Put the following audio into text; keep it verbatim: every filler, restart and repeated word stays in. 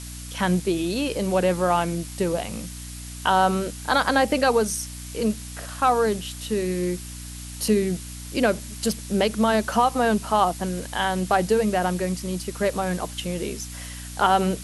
can be in whatever I'm doing. Um, and, I, and I think I was encouraged to, to, you know, just make my, carve my own path. And, and by doing that, I'm going to need to create my own opportunities. Um,